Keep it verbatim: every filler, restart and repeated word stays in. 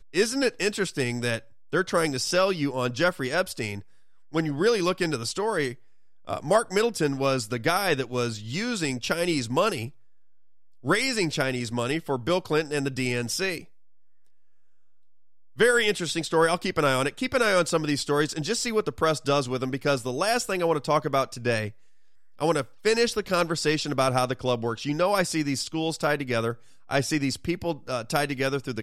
isn't it interesting that they're trying to sell you on Jeffrey Epstein? When you really look into the story, uh, Mark Middleton was the guy that was using Chinese money, raising Chinese money for Bill Clinton and the D N C. Very interesting story. I'll keep an eye on it. Keep an eye on some of these stories and just see what the press does with them, because the last thing I want to talk about today, I want to finish the conversation about how the club works. You know, I see these schools tied together. I see these people uh, tied together through the